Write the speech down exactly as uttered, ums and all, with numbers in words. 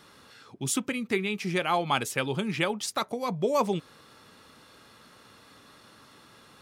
O superintendente-geral Marcelo Rangel destacou a boa vontade